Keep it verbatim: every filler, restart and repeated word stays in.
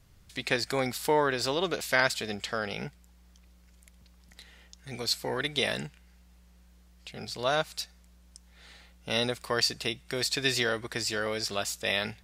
because going forward is a little bit faster than turning. And goes forward again, turns left, and of course it take, goes to the zero because zero is less than